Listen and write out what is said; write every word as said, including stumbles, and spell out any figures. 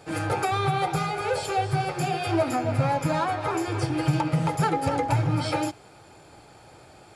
हम